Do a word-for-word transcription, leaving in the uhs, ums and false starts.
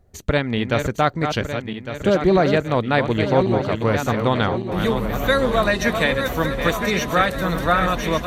spremni da se takmiče. To je bila jedna od najboljih odluka koje sam doneo.